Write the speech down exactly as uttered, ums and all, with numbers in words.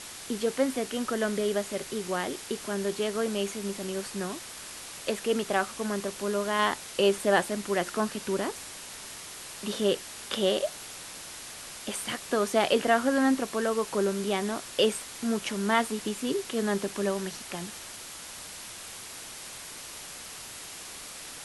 Y yo pensé que en Colombia iba a ser igual, y cuando llego y me dicen mis amigos no, es que mi trabajo como antropóloga es, se basa en puras conjeturas. Dije, ¿qué? Exacto, o sea, el trabajo de un antropólogo colombiano es mucho más difícil que un antropólogo mexicano.